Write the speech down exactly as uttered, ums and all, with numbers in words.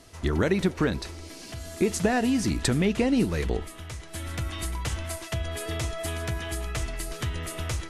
You're ready to print. It's that easy to make any label.